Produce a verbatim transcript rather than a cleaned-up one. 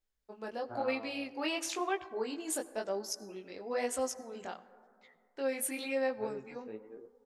मतलब कोई भी हाँ कोई एक्सट्रोवर्ट हो ही नहीं सकता था उस स्कूल में, वो ऐसा स्कूल था। तो इसीलिए मैं बात बोलती तो हूँ, सही है।